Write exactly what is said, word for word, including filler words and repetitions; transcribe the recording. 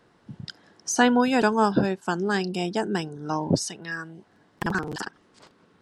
細妹約左我去粉嶺嘅一明路食晏飲下午茶